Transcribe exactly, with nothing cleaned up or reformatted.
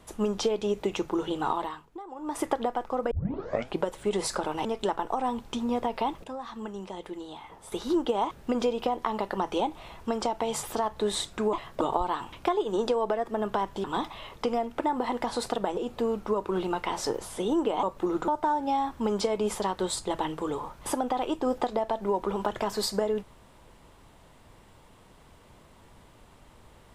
menjadi tujuh puluh lima orang. Namun masih terdapat korban akibat virus corona. Banyak delapan orang dinyatakan telah meninggal dunia, sehingga menjadikan angka kematian mencapai seratus dua orang. Kali ini Jawa Barat menempati dengan penambahan kasus terbanyak itu dua puluh lima kasus, sehingga dua puluh dua totalnya menjadi seratus delapan puluh. Sementara itu terdapat dua puluh empat kasus baru